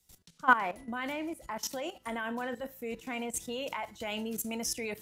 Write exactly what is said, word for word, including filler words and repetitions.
Hi, my name is Ashley and I'm one of the food trainers here at Jamie's Ministry of